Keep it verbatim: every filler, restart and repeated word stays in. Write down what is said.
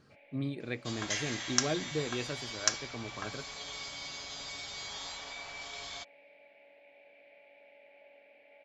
mi recomendación. Igual deberías asesorarte como con otras.